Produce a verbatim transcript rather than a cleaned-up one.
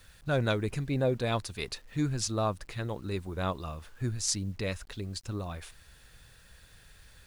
No, no, there can be no doubt of it. Who has loved cannot live without love. Who has seen death clings to life.